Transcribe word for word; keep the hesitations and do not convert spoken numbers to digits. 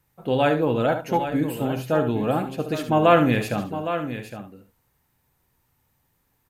dolaylı olarak çok dolaylı büyük olarak sonuçlar doğuran çatışmalar mı yaşandı? Çatışmalar mı yaşandı?